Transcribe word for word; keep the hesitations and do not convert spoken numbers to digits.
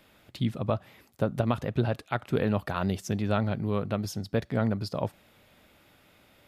tief, aber da, da macht Apple halt aktuell noch gar nichts. Die sagen halt nur, dann bist du ins Bett gegangen, dann bist du auf